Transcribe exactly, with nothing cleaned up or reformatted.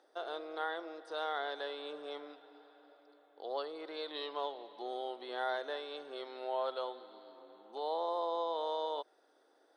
أنعمت عليهم غير المغضوب عليهم ولا الضالين.